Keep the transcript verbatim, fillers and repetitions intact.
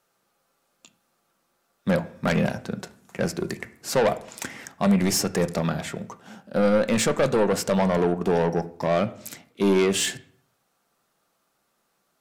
Jó, megint eltűnt. Kezdődik. Szóval, amíg visszatért Tamásunk. Én sokat dolgoztam analóg dolgokkal, és